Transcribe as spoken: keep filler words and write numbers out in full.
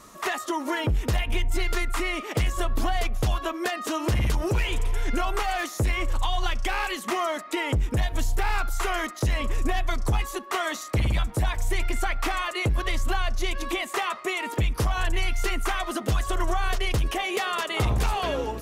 Festering negativity is a plague for the mentally weak. No mercy, all I got is working. Never stop searching, never quench the thirsty. I'm toxic and psychotic, with this logic you can't stop it. It's been chronic since I was a boy, so neurotic and chaotic.